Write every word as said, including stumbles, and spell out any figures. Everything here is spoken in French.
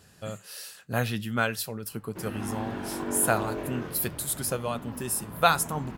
Heu, là, j'ai du mal sur le truc autorisant. Ça raconte en fait tout ce que ça veut raconter, c'est vaste, hein, beaucoup